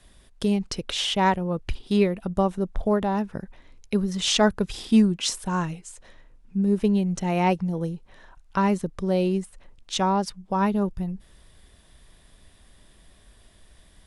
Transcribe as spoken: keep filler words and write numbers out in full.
gigantic shadow appeared above the port ever. It was a shark of huge size, moving in diagonally, eyes ablaze, jaws wide open.